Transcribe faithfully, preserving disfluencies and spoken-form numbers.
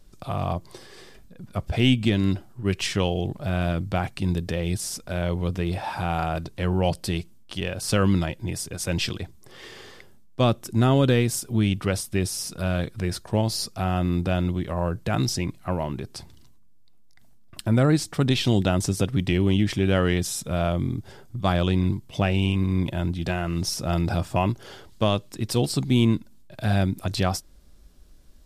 uh, a pagan ritual uh, back in the days uh, where they had erotic uh, ceremonies, essentially. But nowadays we dress this uh, this cross and then we are dancing around it. And there is traditional dances that we do, and usually there is um, violin playing and you dance and have fun. But it's also been um, adjusted